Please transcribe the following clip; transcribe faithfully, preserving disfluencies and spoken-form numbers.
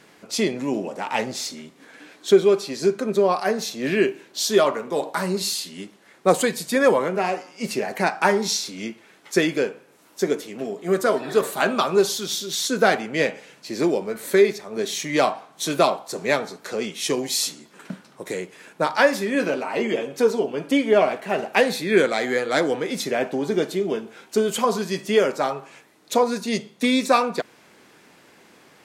进入我的安息。所以说其实更重要，安息日是要能够安息。那所以今天我跟大家一起来看安息这一个这个题目，因为在我们这繁忙的世世世代里面，其实我们非常的需要知道怎么样子可以休息。 OK， 那安息日的来源，这是我们第一个要来看的安息日的来源。来，我们一起来读这个经文，这是创世纪第二章。创世纪第一章讲